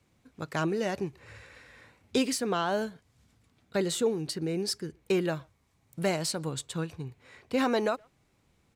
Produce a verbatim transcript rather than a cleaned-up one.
Hvor gammel er den? Ikke så meget relationen til mennesket, eller hvad er så vores tolkning? Det har man nok